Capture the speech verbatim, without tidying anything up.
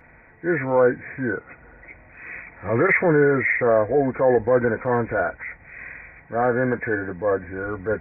is right here. Now this one is uh, what we call a bug in a contacts. Now, I've imitated a bug here, but